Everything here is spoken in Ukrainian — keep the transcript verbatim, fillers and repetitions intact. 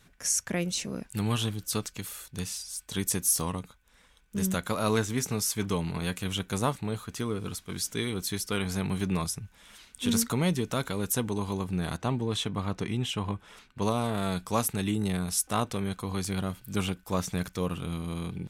скренчили. Ну, може, відсотків десь тридцять-сорок. Десь mm. так, але, звісно, свідомо. Як я вже казав, ми хотіли розповісти оцю історію взаємовідносин. Через mm. комедію, так, але це було головне. А там було ще багато іншого. Була класна лінія з татом, якого зіграв дуже класний актор